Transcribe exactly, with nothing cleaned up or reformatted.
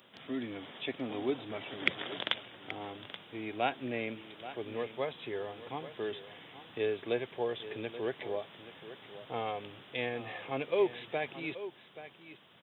fruiting of chicken of the woods mushrooms. Um, the Latin name for the northwest here on conifers is Laetiporus conifericula. Um, and on oaks back east,